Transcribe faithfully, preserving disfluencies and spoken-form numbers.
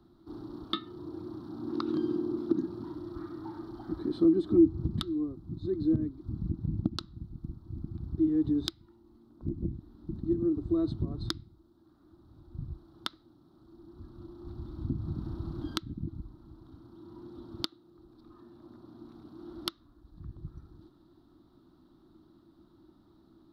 Okay, so I'm just going to uh, zigzag the edges to get rid of the flat spots.